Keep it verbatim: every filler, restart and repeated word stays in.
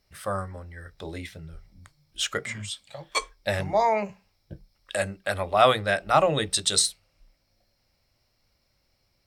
firm on your belief in the scriptures. Come, and, come on. And, and allowing that not only to just